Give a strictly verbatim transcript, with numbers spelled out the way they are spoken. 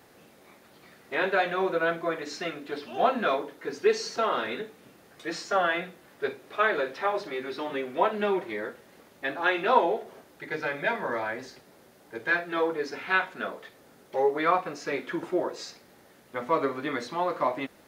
And I know that I'm going to sing just one note, because this sign, this sign, the pilot tells me there's only one note here, and I know, because I memorize, that that note is a half note, or we often say two-fourths. Now, Father Vladimir Smolokov,